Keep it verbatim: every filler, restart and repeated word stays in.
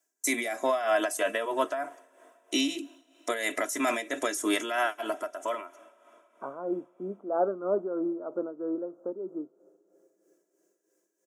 si viajo a la ciudad de Bogotá y pues, próximamente pues subirla a las plataformas. Ay, sí, claro, no, yo vi, apenas yo vi la historia y